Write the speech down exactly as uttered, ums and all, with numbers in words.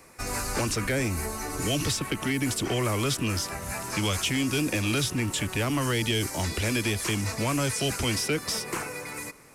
Once again, warm Pacific greetings to all our listeners. You are tuned in and listening to Te Ama Radio on Planet F M one oh four point six.